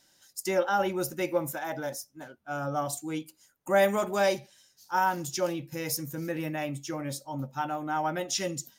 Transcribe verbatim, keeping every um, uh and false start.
Steel Alley was the big one for Edlet uh, last week. Graham Rodway and Johnny Pearson, familiar names, join us on the panel. Now, I mentioned